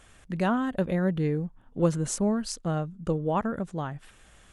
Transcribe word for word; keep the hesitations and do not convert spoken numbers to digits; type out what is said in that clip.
The god of Eridu was the source of the water of life.